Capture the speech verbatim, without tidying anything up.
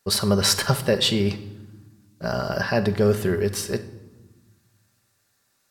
some of the stuff that she uh, had to go through. It's it.